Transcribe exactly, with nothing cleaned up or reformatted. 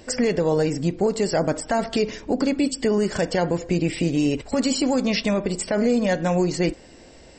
Следовало из гипотез об отставке укрепить тылы хотя бы в периферии. В ходе сегодняшнего представления одного из этих